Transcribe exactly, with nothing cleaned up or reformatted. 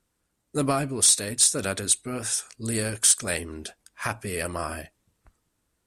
The Bible states that at his birth Leah exclaimed, Happy am I!